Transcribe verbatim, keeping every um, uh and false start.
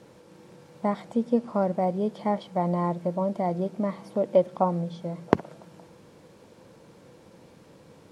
وقتی که کاربری کفش و نردبان در یک محصول ادغام میشه